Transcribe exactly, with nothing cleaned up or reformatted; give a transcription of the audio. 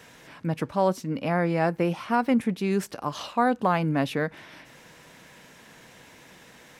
metropolitan area, they have introduced a hardline measure